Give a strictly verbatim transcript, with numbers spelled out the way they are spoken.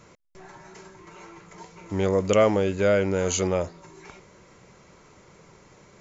мелодрама идеальная жена